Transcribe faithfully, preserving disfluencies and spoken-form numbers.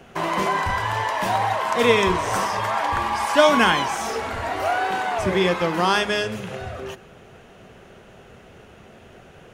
It is so nice to be at the Ryman